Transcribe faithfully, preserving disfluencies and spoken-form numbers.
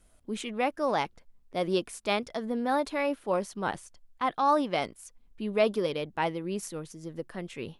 We should recollect that the extent of the military force must, at all events, be regulated by the resources of the country.